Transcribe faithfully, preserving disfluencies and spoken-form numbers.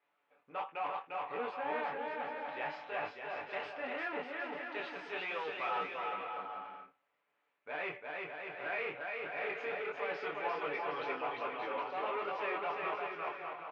Knock, knock, knock. Who's there? Jester. Jester who? Just a silly old man. Hey, hey, hey, hey, hey, hey. It's in the place of one when it comes to knock, knock, knock. I'll rather say knock, knock, knock.